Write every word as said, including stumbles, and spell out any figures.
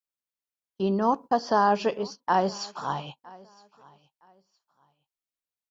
Die Nordpassage ist eisfrei.